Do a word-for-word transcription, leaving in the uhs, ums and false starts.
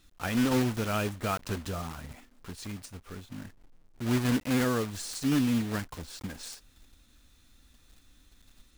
"I know that I've got to die," proceeds the prisoner, with an air of seeming recklessness.